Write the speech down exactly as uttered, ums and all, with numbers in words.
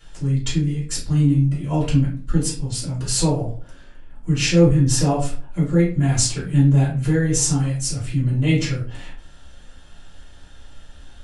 to the explaining the ultimate principles of the soul, would show himself a great master in that very science of human nature,